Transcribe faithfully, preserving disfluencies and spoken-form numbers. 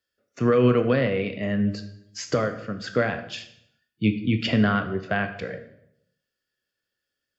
throw it away and start from scratch. You, you cannot refactor it.